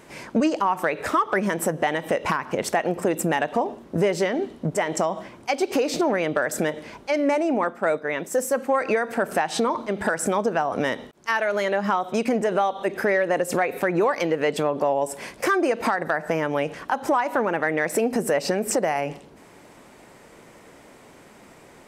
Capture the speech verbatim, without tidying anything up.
We offer a comprehensive benefit package that includes medical, vision, dental, educational reimbursement, and many more programs to support your professional and personal development. At Orlando Health, you can develop the career that is right for your individual goals. Come be a part of our family. Apply for one of our nursing positions today.